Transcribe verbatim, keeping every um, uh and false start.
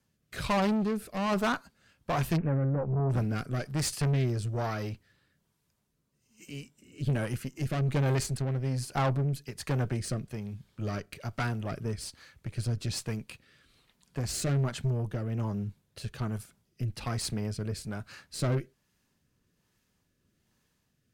kind of are that, but I think they're a lot more than that. Like, this to me is why, you know, if if I'm going to listen to one of these albums, it's going to be something like a band like this, because I just think there's so much more going on to kind of entice me as a listener. So